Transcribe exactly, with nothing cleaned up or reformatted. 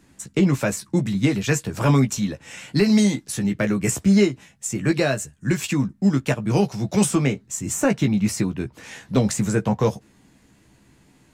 et nous fasse oublier les gestes vraiment utiles. L'ennemi, ce n'est pas l'eau gaspillée, c'est le gaz, le fioul ou le carburant que vous consommez. C'est ça qui émet du C O deux. Donc si vous êtes encore